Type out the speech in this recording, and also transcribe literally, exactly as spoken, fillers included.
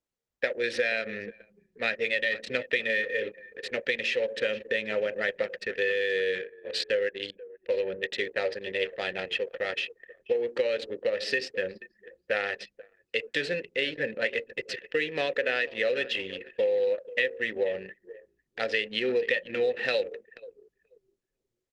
that was um, my thing, and it's not been a, a it's not been a short term thing. I went right back to the austerity following the two thousand eight financial crash. What we've got is we've got a system that it doesn't even like it, it's a free market ideology for everyone, as in you will get no help